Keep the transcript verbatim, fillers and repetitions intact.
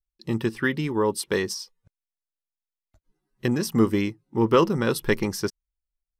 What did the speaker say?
into three D world space. In this movie, we'll build a mouse picking system